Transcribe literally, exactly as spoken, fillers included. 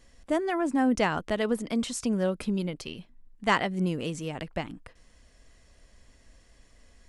Then there was no doubt that it was an interesting little community, that of the New Asiatic Bank.